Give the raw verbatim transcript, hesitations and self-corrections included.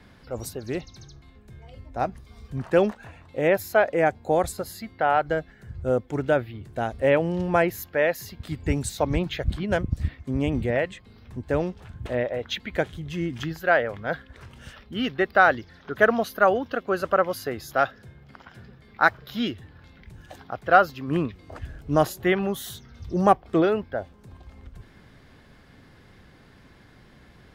para você ver, tá? Então, essa é a corça citada uh, por Davi, tá? É uma espécie que tem somente aqui, né, em En-Gedi, então é, é típica aqui de, de Israel, né? E detalhe, eu quero mostrar outra coisa para vocês, tá? Aqui, atrás de mim, nós temos uma planta